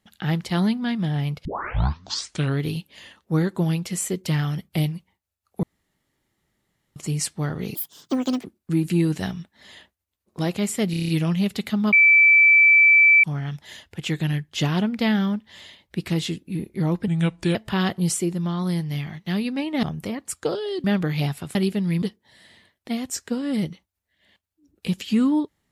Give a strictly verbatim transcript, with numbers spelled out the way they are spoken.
I'm telling my mind, thirty, we're going to sit down and these worries, and we're going to review them. Like I said, you don't have to come up for them, but you're going to jot them down because you, you, you're opening up that pot and you see them all in there. Now you may know, that's good. Remember, half of it, even remember, that's good. If you